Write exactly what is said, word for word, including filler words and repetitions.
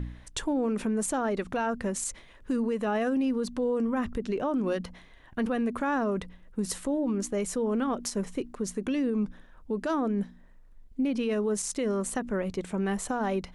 torn from the side of Glaucus, who with Ione was borne rapidly onward, and when the crowd, whose forms they saw not, so thick was the gloom, were gone, Nydia was still separated from their side.